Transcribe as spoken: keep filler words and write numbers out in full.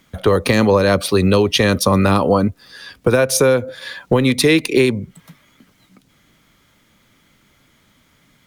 Or Campbell had absolutely no chance on that one. But that's uh, when you take a